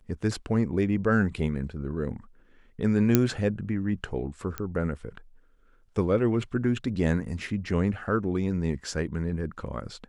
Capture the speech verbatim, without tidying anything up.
At this point, Lady Byrne came into the room, and the news had to be retold for her benefit. The letter was produced again, and she joined heartily in the excitement it had caused.